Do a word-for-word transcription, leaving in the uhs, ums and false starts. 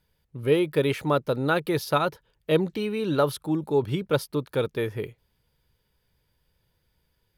वे करिश्मा तन्ना के साथ M T V love school को भी प्रस्तुत करते थे।